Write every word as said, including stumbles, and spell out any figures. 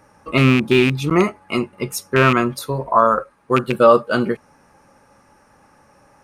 Engagement and experimental art were developed under